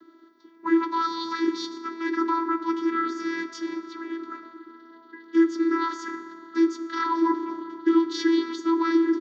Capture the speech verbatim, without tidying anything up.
We abolished the Megabyte Replicator Z T three printer. It's massive, it's powerful, it'll change the way you